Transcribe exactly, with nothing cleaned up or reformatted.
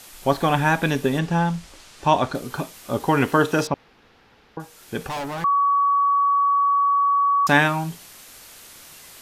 What's going to happen at the end time? Paul, according to First Thessalonians, that Paul writes, sound